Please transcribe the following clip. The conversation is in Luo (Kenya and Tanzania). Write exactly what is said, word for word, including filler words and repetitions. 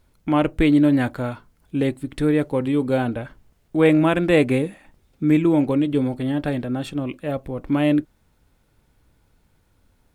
mar pinyno nyaka Lake Victoria kod Uganda. Weng' mar ndege miluongo ni Jomo Kenyatta International Airport, ma en